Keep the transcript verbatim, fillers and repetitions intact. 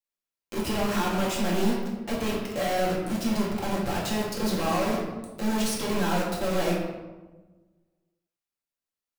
we don't have much money. I think uh, we can do it on a budget as well, and we're just getting out of the like